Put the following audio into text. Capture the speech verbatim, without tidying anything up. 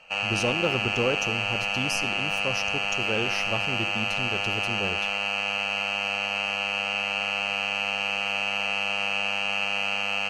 Besondere Bedeutung hat dies in infrastrukturell schwachen Gebieten der Dritten Welt.